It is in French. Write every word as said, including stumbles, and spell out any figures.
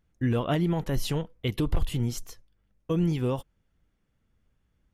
Leur alimentation est opportuniste, omnivore.